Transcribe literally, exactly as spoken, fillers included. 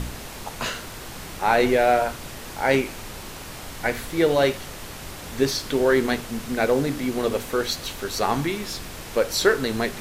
I, uh, I, I feel like this story might not only be one of the firsts for zombies, but certainly might be